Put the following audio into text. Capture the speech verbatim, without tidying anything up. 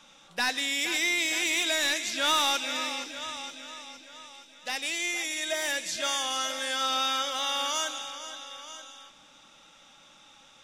دلیل جان دلیل جان